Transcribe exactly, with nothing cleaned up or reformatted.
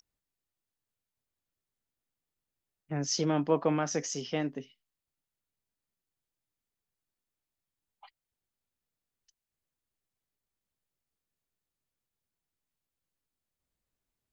Encima un poco más exigente.